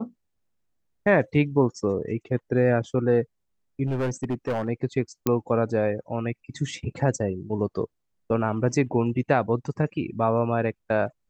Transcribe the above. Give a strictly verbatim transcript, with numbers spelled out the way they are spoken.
হ্যাঁ, ঠিক বলছো। এই ক্ষেত্রে আসলে ইউনিভার্সিটিতে অনেক কিছু এক্সপ্লোর করা যায়, অনেক কিছু শেখা যায় মূলত। কারণ আমরা যে গণ্ডিতে আবদ্ধ থাকি, বাবা মায়ের একটা